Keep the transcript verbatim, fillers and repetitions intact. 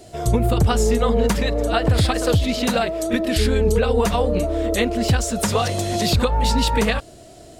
Und verpasst dir noch ne Tit, alter scheißer Stichelei. Bitte schön, blaue Augen, endlich hast du zwei. Ich konnt mich nicht beherrschen.